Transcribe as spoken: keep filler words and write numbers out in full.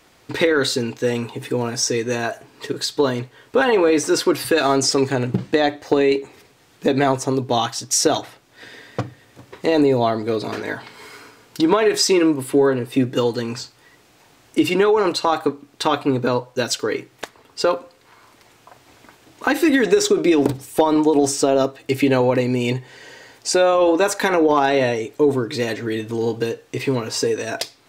comparison thing, if you want to say that, to explain. But anyways, this would fit on some kind of back plate that mounts on the box itself. And the alarm goes on there. You might have seen them before in a few buildings. If you know what I'm talk talking about, that's great. So, I figured this would be a fun little setup, if you know what I mean. So, that's kind of why I over-exaggerated a little bit, if you want to say that.